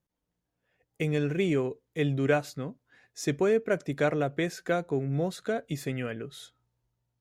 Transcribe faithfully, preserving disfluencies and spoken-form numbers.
En el río El Durazno se puede practicar la pesca con mosca y señuelos.